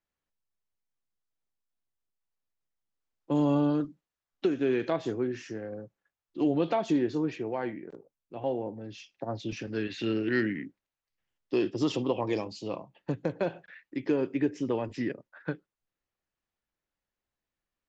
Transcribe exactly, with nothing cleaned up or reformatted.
呃，对对对，大学会学，我们大学也是会学外语的，然后我们当时选的也是日语，对，可是全部都还给老师啊，一个一个字都忘记了。